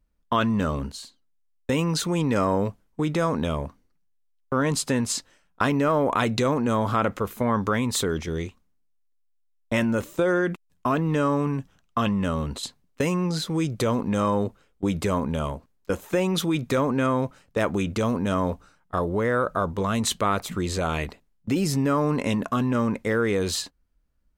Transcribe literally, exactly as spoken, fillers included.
Unknowns. Things we know we don't know. For instance, I know I don't know how to perform brain surgery. And the third, unknown unknowns. Things we don't know we don't know. The things we don't know that we don't know are where our blind spots reside. These known and unknown areas